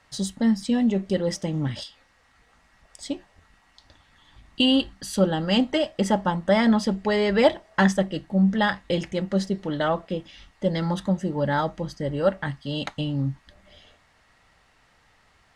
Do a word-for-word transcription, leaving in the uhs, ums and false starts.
suspensión, yo quiero esta imagen, ¿sí? Y solamente esa pantalla no se puede ver hasta que cumpla el tiempo estipulado que tenemos configurado posterior aquí en,